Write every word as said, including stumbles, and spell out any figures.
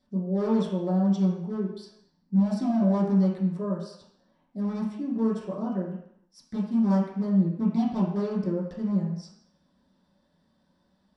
The warriors were lounging in groups, musing more than they conversed, and when a few words were uttered, speaking like men who deeply weighed their opinions.